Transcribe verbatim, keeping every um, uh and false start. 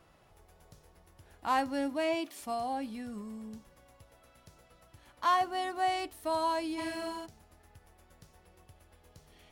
I will wait for you. I will wait for you.